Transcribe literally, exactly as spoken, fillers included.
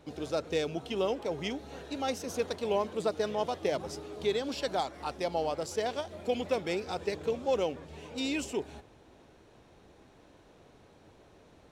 quilômetros até Muquilão, que é o Rio, e mais sessenta quilômetros até Nova Tebas. Queremos chegar até Mauá da Serra, como também até Campo Mourão. E isso